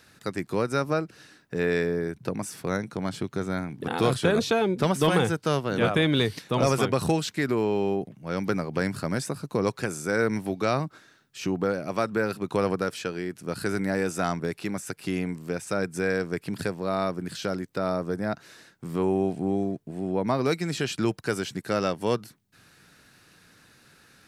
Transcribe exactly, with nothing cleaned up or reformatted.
התחלתי לקרוא את זה אבל, תומאס פרנק או משהו כזה, בטוח שלא. תומאס פרנק זה טוב. יתאים לי, תומאס פרנק. אבל זה בחור שכאילו, הוא היום בן ארבעים וחמש סך הכל, לא כזה מבוגר, שהוא עבד בערך בכל עבודה אפשרית, ואחרי זה נהיה יזם, והקים עסקים, ועשה את זה, והקים חברה, ונכשל איתה, ונהיה, והוא, והוא, והוא אמר, לא הגיוני שיש לופ כזה שנקרא לעבוד,